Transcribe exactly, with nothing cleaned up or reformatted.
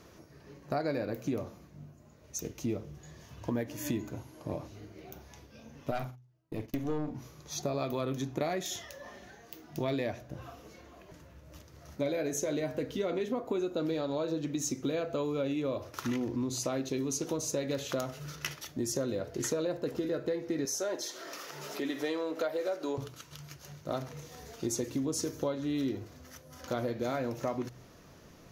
Tá, galera? Aqui, ó. Esse aqui, ó. Como é que fica, ó. Tá? E aqui vou instalar agora o de trás, o alerta. Galera, esse alerta aqui, ó, a mesma coisa também, ó, na loja de bicicleta ou aí, ó, no, no site aí você consegue achar esse alerta. Esse alerta aqui, ele é até interessante, porque ele vem um carregador, tá? Esse aqui você pode carregar, é um cabo